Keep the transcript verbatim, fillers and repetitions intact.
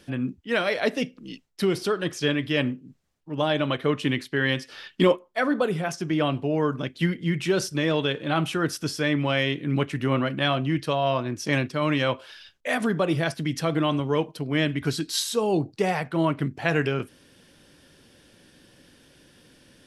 And, you know, I, I think to a certain extent, again, relying on my coaching experience, you know, everybody has to be on board. Like you, you just nailed it. And I'm sure it's the same way in what you're doing right now in Utah and in San Antonio. Everybody has to be tugging on the rope to win because it's so daggone competitive.